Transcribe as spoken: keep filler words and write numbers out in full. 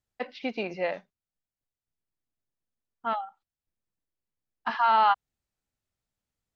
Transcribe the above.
अच्छी चीज है। हाँ हाँ